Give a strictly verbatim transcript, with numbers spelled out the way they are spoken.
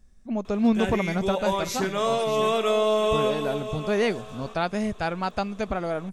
Como todo el mundo, por lo menos trata de estar sano. Pues el, el punto de Diego, no trates de estar matándote para lograr un